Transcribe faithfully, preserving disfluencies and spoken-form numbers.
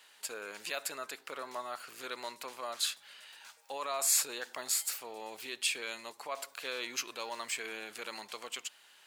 te wiaty na tych peromanach wyremontować oraz, jak Państwo wiecie, no kładkę już udało nam się wyremontować.